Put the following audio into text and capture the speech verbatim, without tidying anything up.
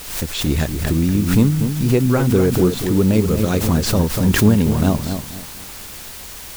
If she had to leave him, he had rather it was to a neighbor like myself than to anyone else.